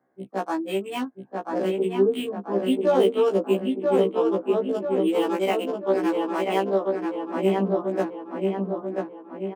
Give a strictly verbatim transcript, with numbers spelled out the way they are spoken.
esta pandemia, esta pandemia, un poquito de todo lo que es visto, de todo lo que es visto y de la manera que nos fueron acompañando, fueron acompañando, fueron acompañando, fueron acompañando.